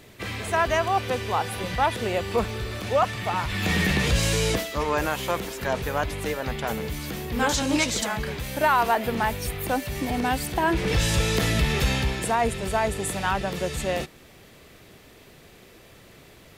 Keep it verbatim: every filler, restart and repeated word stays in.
Sada evo opet plastim, baš lijepo. Opa! Ovo je naš operska pjevačica Ivana Čanović. Naša Nikšićanka. Prava domaćica, nema šta. Zaista, zaista se nadam da će